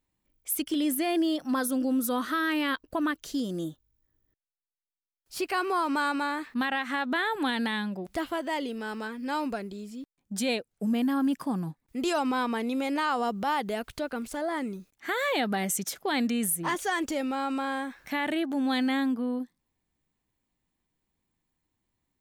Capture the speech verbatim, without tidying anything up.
Sikilizeni mazungumzo haya kwa makini. Shikamoo mama. Marahaba mwanangu. Tafadhali mama, naomba ndizi. Je, umenawa mikono? Ndiyo mama, nimenawa baada ya kutoka msalani. Haya basi, chukua ndizi. Asante mama. Karibu mwanangu.